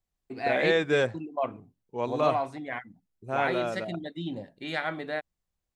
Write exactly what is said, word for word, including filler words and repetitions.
يبقى ده ايه عيب ده؟ كل مره. والله والله العظيم يا عم. لا وعيل لا ساكن لا. مدينه، ايه يا عم ده؟